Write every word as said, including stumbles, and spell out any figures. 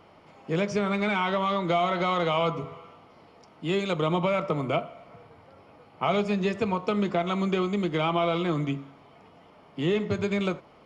Election అనగానే ఆగమాగం గావర గావర కావద్దు. ఏ ఇలా బ్రహ్మ పదార్థం ఉందా? ఆలోచన చేస్తే మొత్తం మీ కళ్ళ ముందే ఉంది, మీ గ్రామాలలోనే ఉంది. ఏం పెద్ద దీనిలో